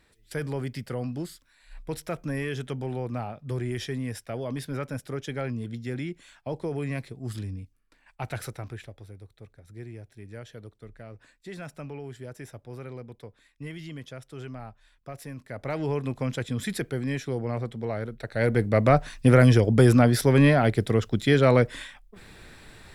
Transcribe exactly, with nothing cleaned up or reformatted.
cedlovitý trombus. Podstatné je, že to bolo na doriešenie stavu a my sme za ten strojček ale nevideli a okolo boli nejaké uzliny. A tak sa tam prišla pozrieť doktorka z geriatrie, ďalšia doktorka. Tiež nás tam bolo už viacej sa pozrieť, lebo to nevidíme často, že má pacientka pravú hornú končatinu, síce pevnejšiu, lebo naozaj to bola taká airbag baba, nevrajím, že obézna vyslovene, aj keď trošku tiež, ale